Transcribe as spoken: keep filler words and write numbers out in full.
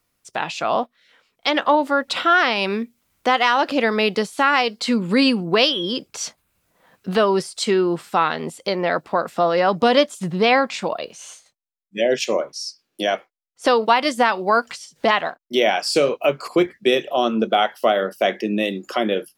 special. And over time, that allocator may decide to re-weight those two funds in their portfolio, but it's their choice. Their choice. Yep. So why does that work better? Yeah. So a quick bit on the backfire effect and then kind of